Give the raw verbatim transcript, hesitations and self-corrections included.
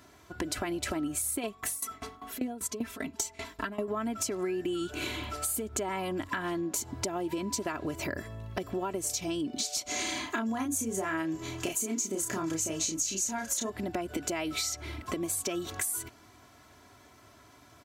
up in twenty twenty-six feels different, and I wanted to really sit down and dive into that with her. Like, what has changed? And when Suzanne gets into this conversation, she starts talking about the doubt, the mistakes,